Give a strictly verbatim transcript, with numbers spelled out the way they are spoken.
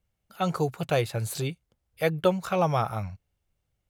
आंखौ फोथाय सानस्त्रि एकदम खालामा आं